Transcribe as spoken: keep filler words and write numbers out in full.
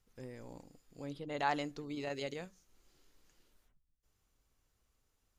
eh, o, o en general en tu vida diaria?